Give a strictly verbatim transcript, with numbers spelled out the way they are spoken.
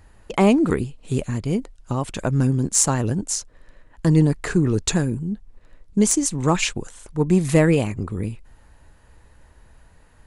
Angry, he added, after a moment's silence, and in a cooler tone. Missus Rushworth will be very angry.